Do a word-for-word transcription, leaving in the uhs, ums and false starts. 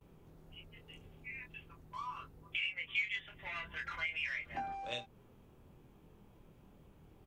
We're getting the hugest applause. They're claiming right now.